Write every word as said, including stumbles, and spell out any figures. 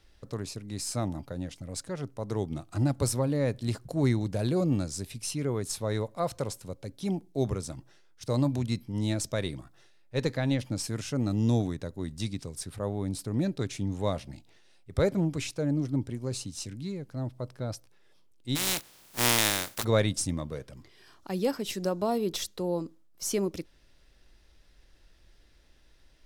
которую Сергей сам нам, конечно, расскажет подробно, она позволяет легко и удаленно зафиксировать свое авторство таким образом, что оно будет неоспоримо. Это, конечно, совершенно новый такой диджитал-цифровой инструмент, очень важный. И поэтому мы посчитали нужным пригласить Сергея к нам в подкаст и поговорить с ним об этом. А я хочу добавить, что все мы...